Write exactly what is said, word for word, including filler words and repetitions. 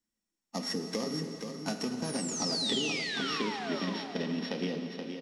El seu torn atorgaren a l'actriu els seus primers premis Ariel.